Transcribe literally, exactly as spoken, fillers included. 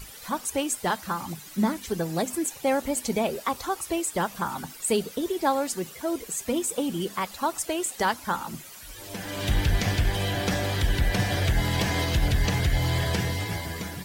Talkspace dot com. Match with a licensed therapist today at Talkspace dot com. Save eighty dollars with code space eighty at Talkspace dot com.